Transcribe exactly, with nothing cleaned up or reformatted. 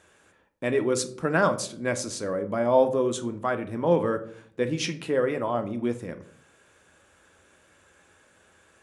And it was pronounced necessary by all those who invited him over that he should carry an army with him.